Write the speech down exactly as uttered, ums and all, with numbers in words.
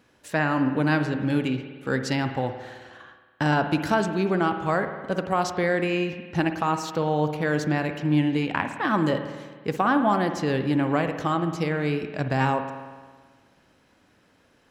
found when I was at Moody, for example, uh, because we were not part of the Prosperity, Pentecostal, charismatic community, I found that if I wanted to, you know, write a commentary about